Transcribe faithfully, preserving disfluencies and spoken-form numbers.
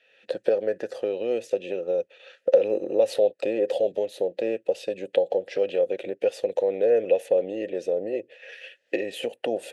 te permet d'être heureux, c'est-à-dire euh, euh, la santé, être en bonne santé, passer du temps, comme tu as dit, avec les personnes qu'on aime, la famille, les amis, et surtout